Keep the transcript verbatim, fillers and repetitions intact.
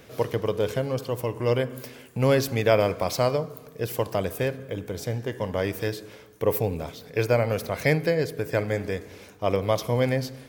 Porque proteger nuestro folclore no es mirar al pasado, es fortalecer el presente con raíces profundas. Es dar a nuestra gente, especialmente a los más jóvenes,